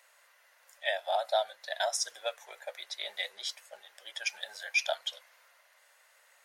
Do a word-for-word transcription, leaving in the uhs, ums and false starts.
Er war damit der erste Liverpool-Kapitän, der nicht von den Britischen Inseln stammte.